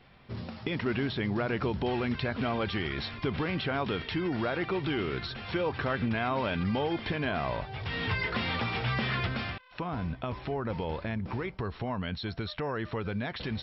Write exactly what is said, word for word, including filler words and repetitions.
Introducing Radical Bowling Technologies, the brainchild of two radical dudes, Phil Cardinal and Mo Pinnell. Fun, affordable, and great performance is the story for the next installment.